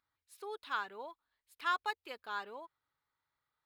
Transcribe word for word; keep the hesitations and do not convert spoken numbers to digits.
સુથારો, સ્થાપત્યકારો